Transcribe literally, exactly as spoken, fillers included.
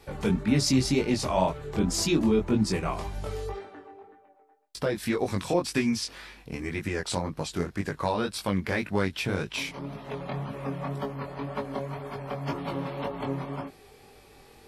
punt b c c s a punt co punt z a. Tyd vir jou oggendgodsdiens en hierdie week saam met pastoor Pieter Kalitz van Gateway Church.